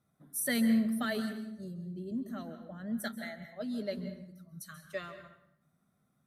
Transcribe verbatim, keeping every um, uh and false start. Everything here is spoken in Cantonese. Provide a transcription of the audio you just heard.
性肺炎鏈球菌疾病可以令兒童殘障